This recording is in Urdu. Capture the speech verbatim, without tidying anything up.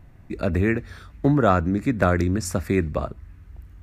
ادھیڑ عمر آدمی کی داڑھی میں سفید بال۔